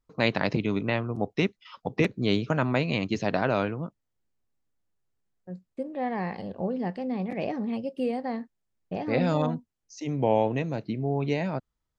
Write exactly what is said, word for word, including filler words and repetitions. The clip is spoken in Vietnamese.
ngay tại thị trường Việt Nam luôn. Một tiếp một tiếp nhị có năm mấy ngàn chị xài đã đời luôn á. Tính ra là ủa là cái này nó rẻ hơn hai cái kia á ta? Rẻ Rẻ hơn đúng hơn không? Symbol nếu mà chị mua giá